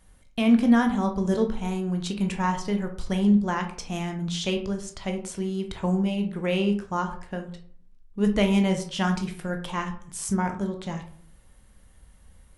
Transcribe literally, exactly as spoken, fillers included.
Anne could not help a little pang when she contrasted her plain black tam and shapeless, tight-sleeved, homemade gray cloth coat with Diana's jaunty fur cap and smart little jacket.